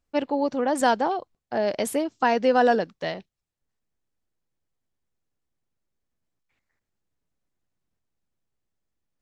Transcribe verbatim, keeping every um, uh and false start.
मेरे को वो थोड़ा ज्यादा अ, ऐसे फायदे वाला लगता है।